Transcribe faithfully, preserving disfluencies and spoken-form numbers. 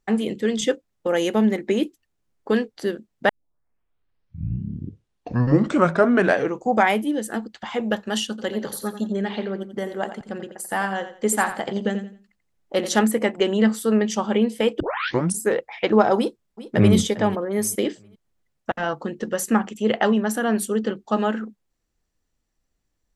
عندي انترنشيب قريبة من البيت. كنت ممكن اكمل. ركوب عادي، بس انا كنت بحب اتمشى الطريق ده، خصوصا في جنينة حلوة جدا. الوقت كان بيبقى الساعة تسعة تقريبا، الشمس كانت جميلة خصوصا من شهرين فاتوا، بس حلوة قوي ما بين امم الشتاء وما بين الصيف. فكنت بسمع كتير قوي مثلا سورة القمر.